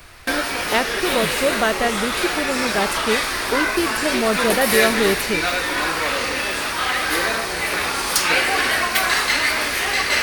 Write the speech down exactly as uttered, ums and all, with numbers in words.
একশো বছর বা তার বেশি পুরনো গাছকে ঐতিহ্যের মর্যাদা দেওয়া হয়েছে।